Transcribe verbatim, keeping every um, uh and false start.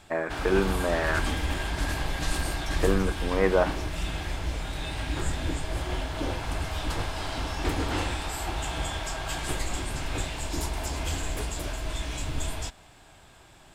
آه فيلم آه فيلم اسمه ايه ده؟